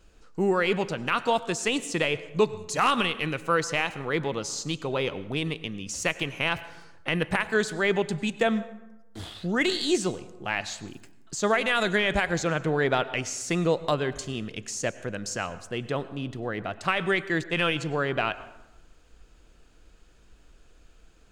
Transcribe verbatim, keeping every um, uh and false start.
who were able to knock off the Saints today, looked dominant in the first half and were able to sneak away a win in the second half. And the Packers were able to beat them pretty easily last week. So right now, the Green Bay Packers don't have to worry about a single other team except for themselves. They don't need to worry about tiebreakers. They don't need to worry about